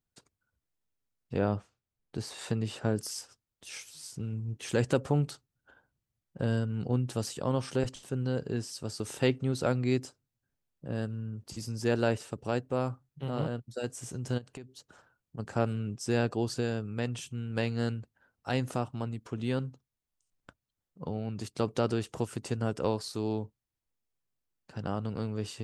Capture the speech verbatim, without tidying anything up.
Ja, das finde ich halt sch- ein schlechter Punkt. Ähm, und was ich auch noch schlecht finde, ist, was so Fake News angeht. Ähm, die sind sehr leicht verbreitbar, Mhm. ähm, seit es das Internet gibt. Man kann sehr große Menschenmengen einfach manipulieren. Und ich glaube, dadurch profitieren halt auch so, keine Ahnung, irgendwelche